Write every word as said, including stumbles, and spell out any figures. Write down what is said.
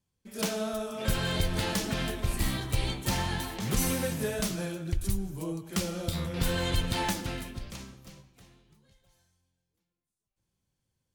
Louez l'Éternel de tous vos cœurs.